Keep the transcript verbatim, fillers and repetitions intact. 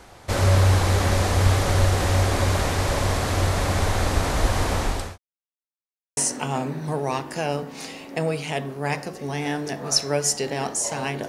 Um, Morocco, and we had rack of lamb that was roasted outside